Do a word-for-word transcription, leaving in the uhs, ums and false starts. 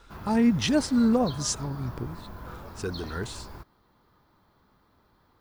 "I just love sour apples," said the nurse.